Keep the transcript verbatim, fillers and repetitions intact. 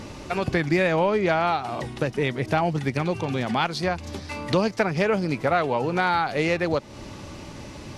El día de hoy ya eh, estábamos platicando con doña Marcia, dos extranjeros en Nicaragua, una ella es de Guatemala.